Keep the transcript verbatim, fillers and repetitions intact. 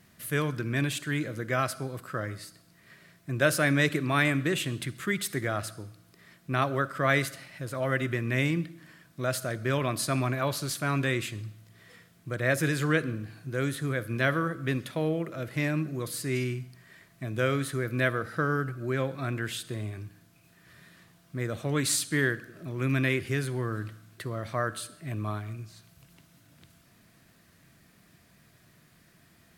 fulfilled the ministry of the gospel of Christ. And thus I make it my ambition to preach the gospel, not where Christ has already been named, lest I build on someone else's foundation. But as it is written, those who have never been told of him will see, and those who have never heard will understand. May the Holy Spirit illuminate his word to our hearts and minds.